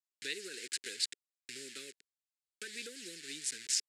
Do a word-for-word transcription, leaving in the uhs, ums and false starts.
Very well expressed, no doubt. But we don't want reasons.